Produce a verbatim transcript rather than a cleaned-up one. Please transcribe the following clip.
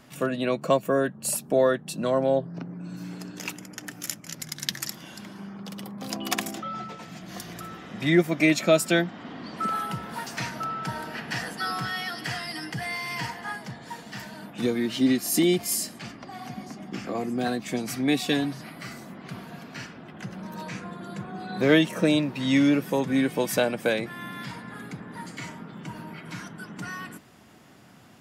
for, you know, comfort, sport, normal. Beautiful gauge cluster. You have your heated seats, your automatic transmission. Very clean, beautiful, beautiful Santa Fe.